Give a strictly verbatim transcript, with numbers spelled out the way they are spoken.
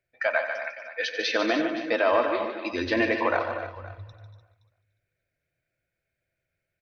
caràcter, especialment per a orgue i del gènere coral.